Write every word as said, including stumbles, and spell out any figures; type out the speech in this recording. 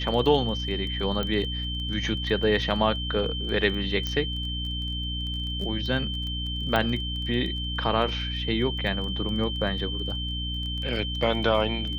aşamada olması gerekiyor. Ona bir vücut ya da yaşama hakkı verebileceksek. O yüzden benlik bir karar şey yok yani. Bu durum yok bence burada. Evet, ben de aynı